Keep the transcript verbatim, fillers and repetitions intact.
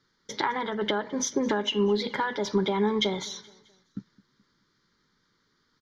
ist einer der bedeutendsten deutschen Musiker des modernen Jazz.